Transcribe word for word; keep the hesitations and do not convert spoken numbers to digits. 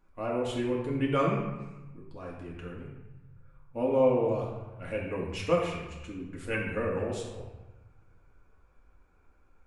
I don't see what can be done, replied the attorney, although uh, I had no instructions to defend her also.